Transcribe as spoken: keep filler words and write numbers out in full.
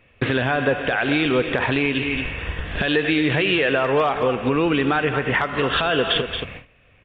مثل هذا التعليل والتحليل الذي يهيئ الأرواح والقلوب لمعرفة حق الخالق.